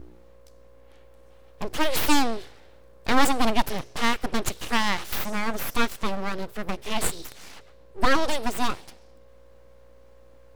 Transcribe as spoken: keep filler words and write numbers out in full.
And pretty soon, I wasn't going to get to pack a bunch of trash and all the stuff they wanted for vacations. One day was it.